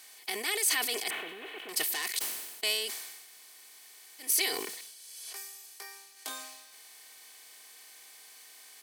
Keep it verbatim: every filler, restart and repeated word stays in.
and that is having a significant effect on what they consume.